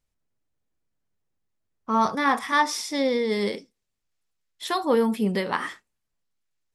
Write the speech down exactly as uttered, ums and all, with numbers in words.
好，那它是生活用品，对吧？